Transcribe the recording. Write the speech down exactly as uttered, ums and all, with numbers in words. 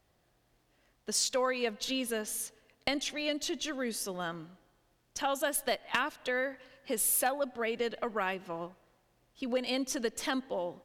The story of Jesus' entry into Jerusalem tells us that after his celebrated arrival, he went into the temple